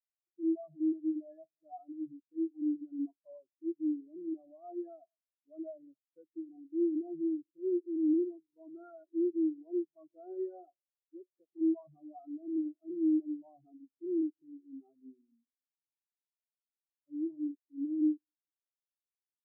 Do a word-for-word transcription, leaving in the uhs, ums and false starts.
الله الذي لا يخفى عليه شيء من المقاصد والنوايا ولا يستتر دونه شيء من الضمائر والخفايا واتقوا الله واعلموا أن الله بكل شيء عليم. أيها المسلمون،